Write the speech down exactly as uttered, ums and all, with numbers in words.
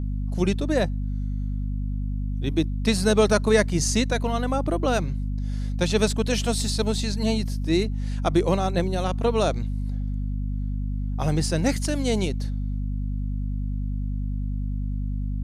Kvůli tobě. Kdyby ty jsi nebyl takový, jaký jsi, tak ona nemá problém. Takže ve skutečnosti se musí změnit ty, aby ona neměla problém. Ale my se nechceme měnit.